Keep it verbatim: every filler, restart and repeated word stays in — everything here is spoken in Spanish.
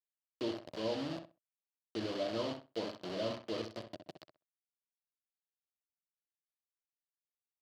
Trump se lo ganó por su gran fuerza.